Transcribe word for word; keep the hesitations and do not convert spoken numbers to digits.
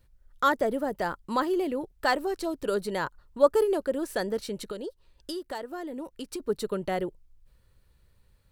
ఆ తరువాత మహిళలు కర్వా చౌత్ రోజున ఒకరినొకరు సందర్శించుకుని ఈ కర్వాలను ఇచ్చిపుచ్చుకుంటారు.